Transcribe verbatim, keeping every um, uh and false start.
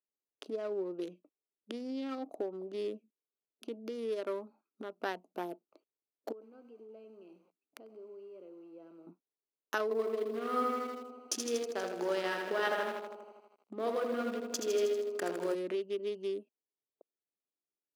ki awobe giyengo komgi ki diro mapatpat kun nongo gilenge ka giwiro i wi yamo. Awobe nongo tye ka goyo agwata mogo nongo gitye ka goyo rigirigi.